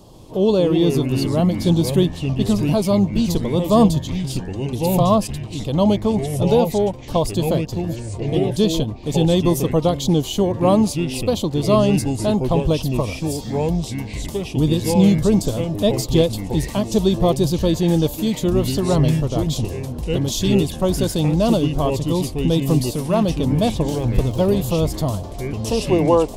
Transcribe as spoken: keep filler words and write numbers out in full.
all areas of the ceramics industry because it has unbeatable advantages. It's fast, economical, and therefore cost-effective. In addition, it enables the production of short runs, special designs, and complex products. With its new printer, XJet is actively participating in the future of ceramic production. The machine is processing nanoparticles made from ceramic and metal for the very first time. Since we work